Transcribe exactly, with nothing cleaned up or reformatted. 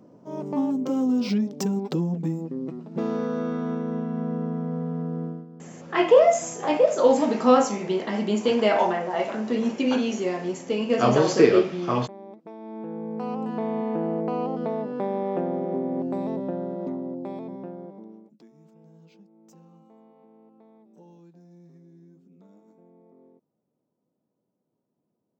дали життя тобі. I guess I guess also because we've been I've been staying there all my life. I'm twenty-three this year. I've been staying here since I was a baby. House.